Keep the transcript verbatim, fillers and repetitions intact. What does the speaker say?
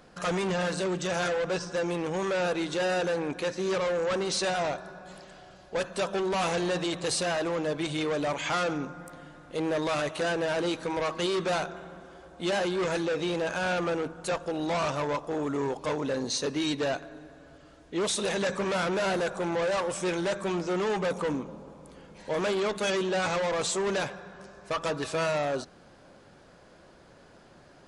منها زوجها وبث منهما رجالا كثيرا ونساء واتقوا الله الذي تساءلون به والأرحام إن الله كان عليكم رقيبا يا أيها الذين آمنوا اتقوا الله وقولوا قولا سديدا يصلح لكم أعمالكم ويغفر لكم ذنوبكم ومن يطع الله ورسوله فقد فاز.